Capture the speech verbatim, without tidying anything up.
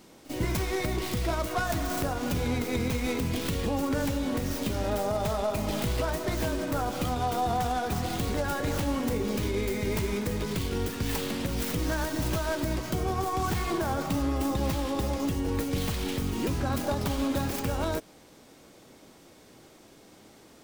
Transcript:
Kata tunggaskan